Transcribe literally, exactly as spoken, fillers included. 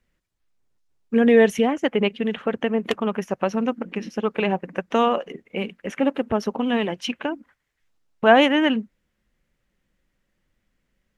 La universidad se tiene que unir fuertemente con lo que está pasando porque eso es algo que les afecta a todo. Eh, es que lo que pasó con lo de la chica fue ahí desde el